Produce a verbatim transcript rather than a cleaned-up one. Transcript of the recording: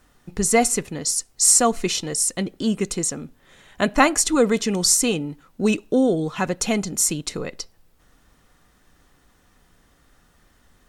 possessiveness, selfishness, and egotism. And thanks to original sin, we all have a tendency to it.